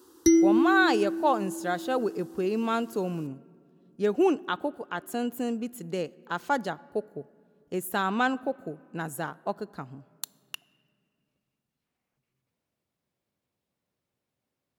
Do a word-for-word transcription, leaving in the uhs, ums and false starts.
Wɔmaa yɛkɔɔ nsrahwɛ wɔ epuei mantam mu no, yehun akoko atenten bi te dɛ afagya koko, esaaman koko na za ɔkeka ho.